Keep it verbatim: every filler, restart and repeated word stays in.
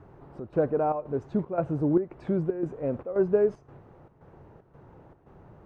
So check it out. There's two classes a week, Tuesdays and Thursdays.